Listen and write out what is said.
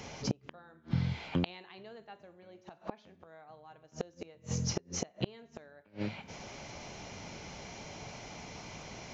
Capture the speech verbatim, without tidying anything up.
boutique firm? And I know that that's a really tough question for a lot of associates to, to answer.